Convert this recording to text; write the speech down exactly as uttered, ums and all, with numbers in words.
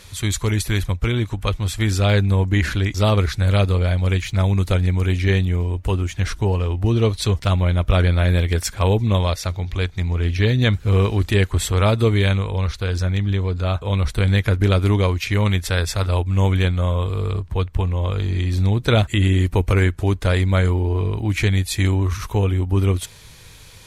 su iskoristili smo priliku pa smo svi zajedno obišli završne radove, ajmo reći, na unutarnjem uređenju područne škole u Budrovcu. Tamo je napravljena energetska obnova sa kompletnim uređenjem. U tijeku su radovi. Ono što je zanimljivo da ono što je nekad bila druga učionica je sada obnovljeno potpuno iznutra i po prvi puta imaju učenici u školi u Budrovcu